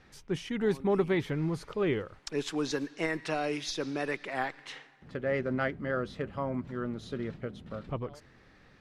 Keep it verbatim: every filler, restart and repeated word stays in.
The shooter's motivation was clear. This was an anti-Semitic act. Today, the nightmare has hit home here in the city of Pittsburgh. Public